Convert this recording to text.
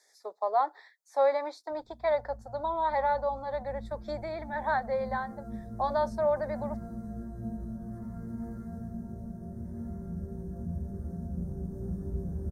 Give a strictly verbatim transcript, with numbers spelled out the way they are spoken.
su falan. Söylemiştim, iki kere katıldım ama herhalde onlara göre çok iyi değilim. Herhalde eğlendim. Ondan sonra orada bir grup